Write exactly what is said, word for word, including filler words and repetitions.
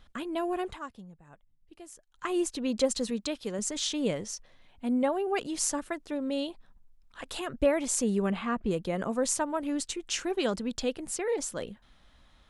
I know what I'm talking about, because I used to be just as ridiculous as she is. And knowing what you suffered through me, I can't bear to see you unhappy again over someone who's too trivial to be taken seriously.